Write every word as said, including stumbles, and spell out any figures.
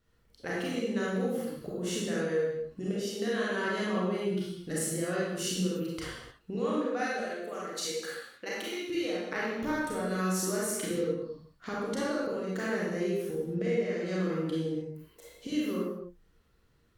Lakini nina nguvu kukushinda wewe. Nimeshindana na wanyama wengi na sijawahi kushindwa vita. Ng'ombe bado alikuwa anacheka, lakini pia alipatwa na wasiwasi kidogo. Hakutaka kuonekana dhaifu mbele ya wanyama wengine. Hivyo